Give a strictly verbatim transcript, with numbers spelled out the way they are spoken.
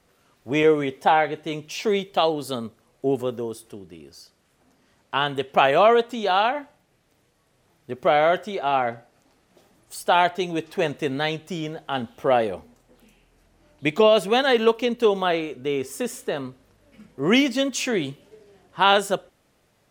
where we're targeting three thousand over those two days. And the priority are, the priority are starting with twenty nineteen and prior. Because when I look into my the system, Region three has a